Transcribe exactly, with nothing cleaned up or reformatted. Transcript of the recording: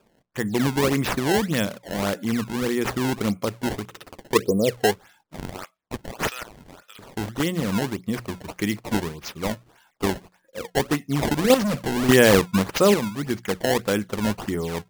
как бы мы говорим сегодня, и, например, если утром подпишут кто-то наше рассуждения могут несколько скорректироваться, да? То есть это несерьезно повлияет, но в целом будет какая-то альтернатива. Вот